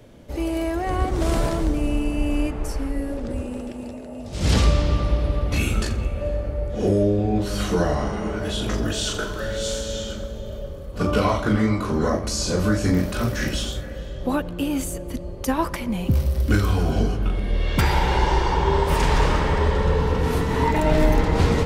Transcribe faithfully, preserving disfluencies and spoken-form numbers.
All Thra is a risk. The darkening corrupts everything it touches. What is the darkening? Behold.